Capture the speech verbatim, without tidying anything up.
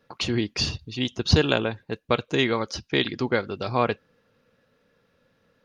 juhiks, mis viitab sellele, et partei kavatseb veelgi tugevdada Haaret